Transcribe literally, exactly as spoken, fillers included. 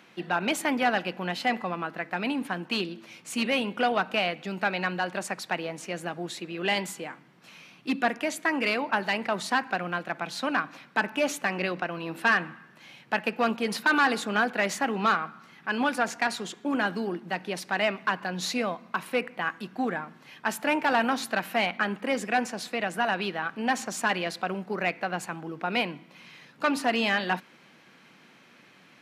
va més enllà del que coneixem com a maltractament infantil, si bé inclou aquest juntament amb d'altres experiències d'abús i violència. I per què és tan greu el dany causat per una altra persona? Per què és tan greu per un infant? Perquè quan qui ens fa mal és un altre ésser humà, en molts dels casos un adult de qui esperem atenció, afecte i cura, es trenca la nostra fe en tres grans esferes de la vida necessàries per a un correcte desenvolupament, com serien la